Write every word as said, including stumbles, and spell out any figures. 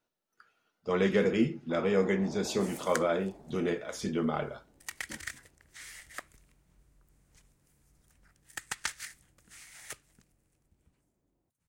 Dans les galeries, la réorganisation du travail donnait assez de mal.